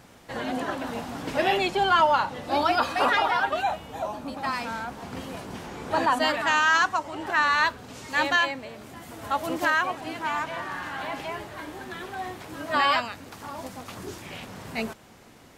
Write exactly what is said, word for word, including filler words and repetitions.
ไม่มีชื่อเราอ่ะโอ้ยไม่ให้แล้วนี่นี่ตายวันหลังเสร็จครับขอบคุณครับน้ำปะขอบคุณครับขอบคุณครับอะไรยังอ่ะ